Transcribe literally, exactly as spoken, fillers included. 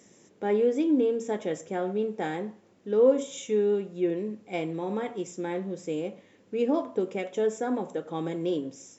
by using names such as Kelvin Tan Low Siew Nghee and Mohamed Ismail Hussain we hope to capture some of the common names